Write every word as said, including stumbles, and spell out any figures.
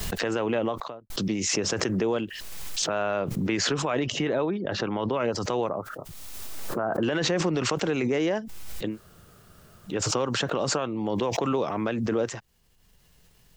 كذا وليه علاقه بسياسات الدول، فبيصرفوا عليه كتير قوي عشان الموضوع يتطور اسرع. فاللي انا شايفه ان الفتره اللي جايه ان يتطور بشكل اسرع. الموضوع كله عمال دلوقتي